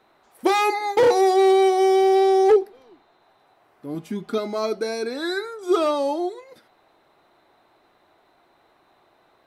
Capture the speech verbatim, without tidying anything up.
Fumble! Don't you come out that end zone.